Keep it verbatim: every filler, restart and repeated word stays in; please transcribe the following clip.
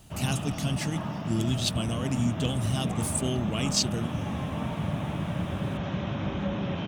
Catholic country, you're a religious minority, you don't have the full rights of every